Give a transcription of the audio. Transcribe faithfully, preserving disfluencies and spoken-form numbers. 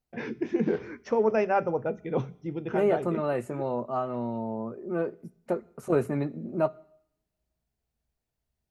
しょうもないなと思ったんですけど、自分で考えて。いやいや、とんでもないです。もう、あのー、そうですね。な